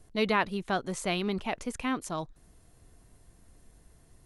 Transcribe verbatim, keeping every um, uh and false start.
No doubt he felt the same and kept his counsel.